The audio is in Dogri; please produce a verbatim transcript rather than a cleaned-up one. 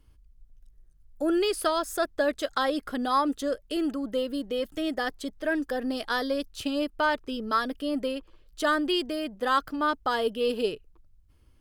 उन्नी सौ सत्तर च आई खनौम च हिंदू देवी देवतें दा चित्रण करने आह्‌ले छें भारती मानकें दे चांदी दे द्राखमा पाए गे हे।